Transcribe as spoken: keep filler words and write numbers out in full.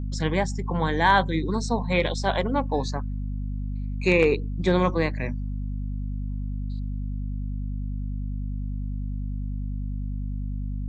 se le veía así como al lado y unas ojeras, o sea, era una cosa que yo no me lo podía creer.